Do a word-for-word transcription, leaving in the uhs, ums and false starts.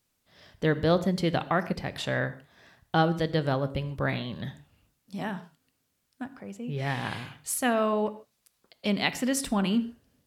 They're built into the architecture of the developing brain. Yeah. Not crazy. Yeah. So in Exodus twenty,